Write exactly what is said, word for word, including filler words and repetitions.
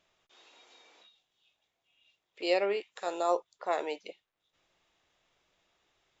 первый канал камеди